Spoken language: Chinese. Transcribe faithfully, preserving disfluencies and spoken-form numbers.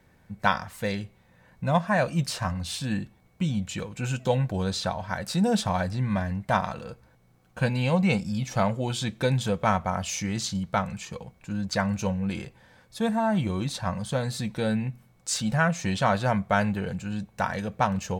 打飞，然后还有一场是 B 九，就是东博的小孩，其实那个小孩已经蛮大了，可能有点遗传或是跟着爸爸学习棒球，就是江中烈，所以他有一场算是跟其他学校还是他们班的人就是打一个棒球